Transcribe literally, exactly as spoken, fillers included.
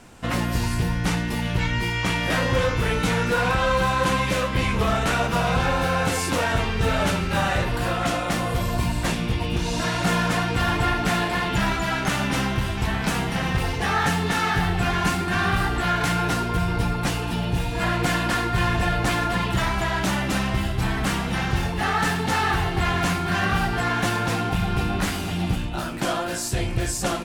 Sing this song.